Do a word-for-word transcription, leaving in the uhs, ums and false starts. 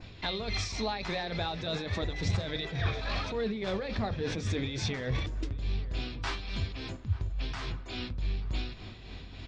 It looks like that about does it for the festivity, for the uh, red carpet festivities here.